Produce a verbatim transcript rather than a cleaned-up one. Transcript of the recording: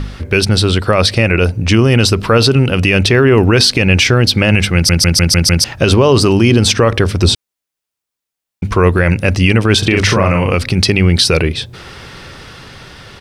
businesses across Canada, Julian is the president of the Ontario Risk and Insurance Management, as well as the lead instructor for the program at the University of Toronto of Continuing Studies.